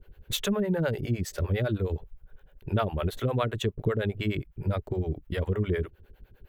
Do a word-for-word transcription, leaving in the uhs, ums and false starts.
కష్టమైన ఈ సమయాల్లో నా మనసులో మాట చెప్పుకోడానికి నాకు ఎవరూ లేరు.